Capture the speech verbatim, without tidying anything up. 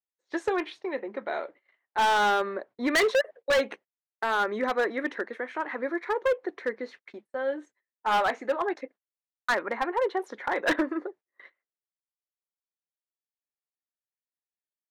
just so interesting to think about. Um, you mentioned like um, you have a you have a Turkish restaurant. Have you ever tried like the Turkish pizzas? Um, I see them on my TikTok, but I haven't had a chance to try them.